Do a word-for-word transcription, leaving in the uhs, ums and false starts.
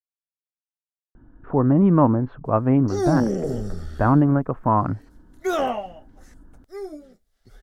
For many moments, Gauvain was back, bounding like a fawn.